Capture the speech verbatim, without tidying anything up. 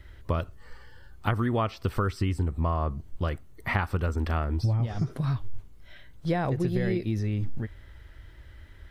But I've rewatched the first season of Mob like half a dozen times. Wow. Yeah. Wow. Yeah. It's we... a very easy... Re-